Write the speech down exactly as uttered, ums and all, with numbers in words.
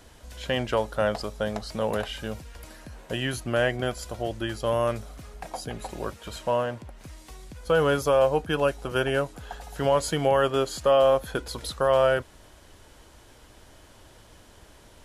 change all kinds of things, no issue. I used magnets to hold these on. Seems to work just fine. So anyways, I uh, hope you liked the video. If you want to see more of this stuff, hit subscribe.